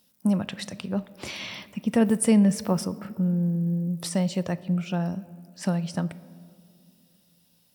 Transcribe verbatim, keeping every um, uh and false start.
Nie ma czegoś takiego. Taki tradycyjny sposób, w sensie takim, że są jakieś tam